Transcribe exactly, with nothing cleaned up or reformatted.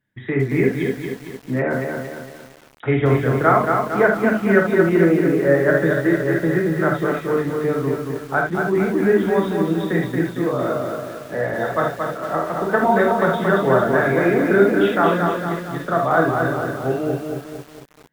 serviços, né, região central, e assim que assumirem essas designações forem sendo atribuídas, eles vão assumir o serviço a, a, a, a qualquer momento a partir de agora, né, e aí entrando em escala de, de trabalho, né, como